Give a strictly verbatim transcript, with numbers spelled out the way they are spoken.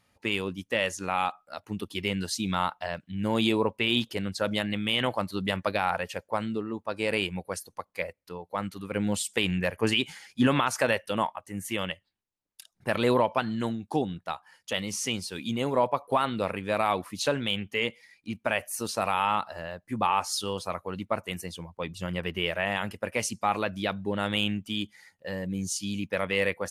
di Tesla, appunto chiedendosi ma eh, noi europei che non ce l'abbiamo nemmeno, quanto dobbiamo pagare, cioè quando lo pagheremo questo pacchetto, quanto dovremmo spendere, così Elon Musk ha detto no, attenzione, per l'Europa non conta, cioè nel senso in Europa quando arriverà ufficialmente il prezzo sarà eh, più basso, sarà quello di partenza, insomma poi bisogna vedere, eh, anche perché si parla di abbonamenti eh, mensili per avere questa